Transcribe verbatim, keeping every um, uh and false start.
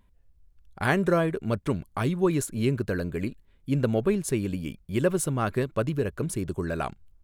Android மற்றும் iOS இயங்குதளங்களில் இந்த mobile செயலியை இலவசமாக பதிவிறக்கம் செய்து கொள்ளலாம்.